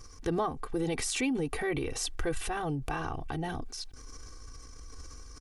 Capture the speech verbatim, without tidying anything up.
The monk, with an extremely courteous, profound bow, announced,